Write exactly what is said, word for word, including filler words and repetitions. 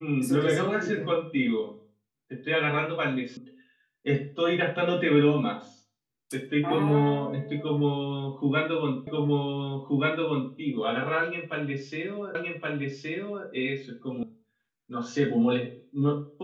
Mm, Lo que acabo de hacer Suficiente. contigo, te estoy agarrando para el estoy gastándote bromas. Estoy como, estoy Ah, como jugando con, como jugando contigo. Agarrar a alguien para el deseo, alguien para el deseo, eso es como, no sé, como